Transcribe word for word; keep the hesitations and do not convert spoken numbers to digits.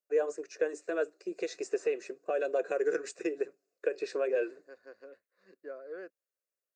Yalnızın küçükken istemez ki, keşke isteseymişim. Halen daha kar görmüş değilim. Kaç yaşıma geldim. Ya evet.